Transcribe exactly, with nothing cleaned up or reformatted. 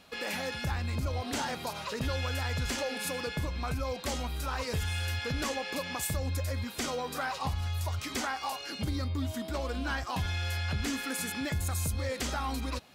The headline, they know I'm liver. They know Elijah's gold, so they put my logo on flyers. They know I put my soul to every flow I write up. Fuck it right up, me and Booth, we blow the night up. And Ruthless is next, I swear down with it.